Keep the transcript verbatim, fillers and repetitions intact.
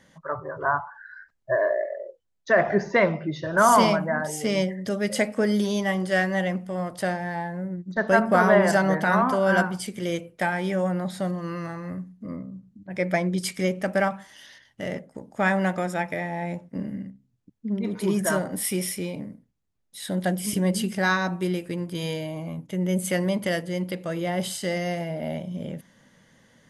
proprio la, eh, cioè più semplice, no? Sì, Magari sì, dove c'è collina in genere un po', cioè, c'è poi tanto qua usano verde, tanto no? la Ah, bicicletta. Io non sono una, una che va in bicicletta, però eh, qu- qua è una cosa che mm, diffusa. l'utilizzo, sì, sì, ci sono tantissime Mhm. ciclabili, quindi tendenzialmente la gente poi esce e